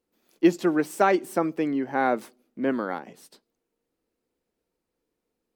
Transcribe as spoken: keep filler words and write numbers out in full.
is to recite something you have memorized.